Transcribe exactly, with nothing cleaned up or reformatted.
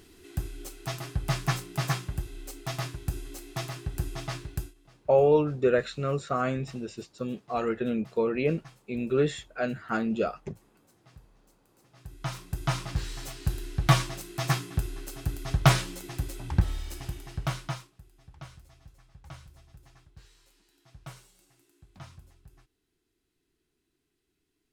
All directional signs in the system are written in Korean, English, and Hanja.